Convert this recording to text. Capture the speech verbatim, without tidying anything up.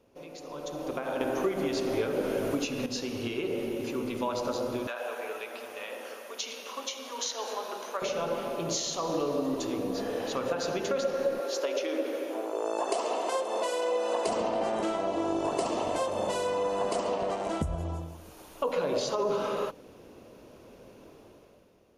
Next, I talked about in a previous video, which you can see here. If your device doesn't do that, there'll be a link in there, which is putting yourself under pressure in solo routines. So if that's of interest, stay tuned. Okay, so